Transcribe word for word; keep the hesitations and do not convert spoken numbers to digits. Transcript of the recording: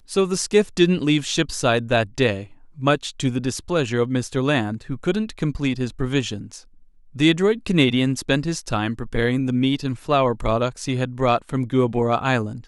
So the skiff didn't leave shipside that day, much to the displeasure of Mister Land, who couldn't complete his provisions. The adroit Canadian spent his time preparing the meat and flour products he had brought from Gueboroa Island.